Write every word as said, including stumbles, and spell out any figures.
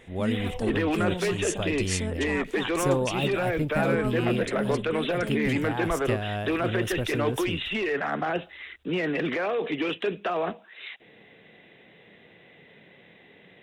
What are you de unas fechas que eh, yo no so quisiera I, I entrar en temas de que la Corte no sea la que dirime el tema, pero de unas fechas que no coinciden nada más ni en el grado que yo ostentaba